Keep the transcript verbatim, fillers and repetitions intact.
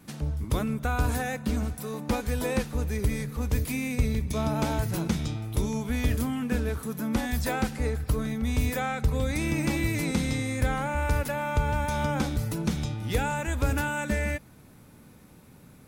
बनता है क्यों तू पगले खुद ही खुद की बाधा, तू भी ढूंढ ले खुद में जाके कोई मीरा कोई राधा, यार बना ले।